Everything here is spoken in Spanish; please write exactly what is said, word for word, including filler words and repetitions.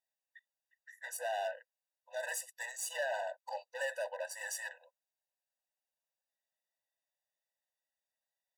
O sea, una resistencia completa, por así decirlo.